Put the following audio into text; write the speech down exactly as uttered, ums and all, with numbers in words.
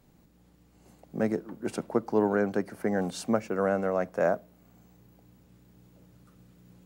Make it just a quick little rim. Take your finger and smush it around there like that.